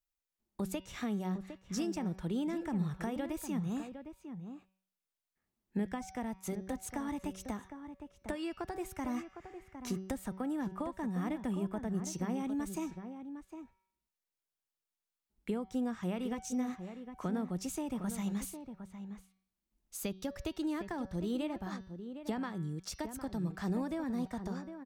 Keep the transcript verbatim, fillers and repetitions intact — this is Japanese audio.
お赤飯や神社の鳥居なんかも赤色ですよね。昔からずっと使われてきたということですから、きっとそこには効果があるということに違いありません。病気が流行りがちなこのご時世でございます。積極的に赤を取り入れれば病に打ち勝つことも可能ではないかと